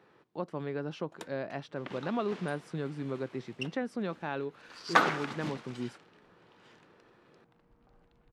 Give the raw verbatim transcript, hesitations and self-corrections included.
ott van még az a sok ö, este, amikor nem aludt, mert szúnyog zümmögött, és itt nincsen szúnyogháló, és amúgy nem hoztunk víz.